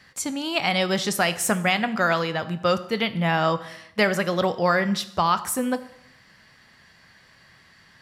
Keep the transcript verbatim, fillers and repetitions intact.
to me. And it was just like some random girly that we both didn't know. There was like a little orange box in the